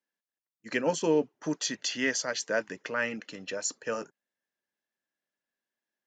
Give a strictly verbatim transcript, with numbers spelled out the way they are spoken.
You can also put it here such that the client can just pair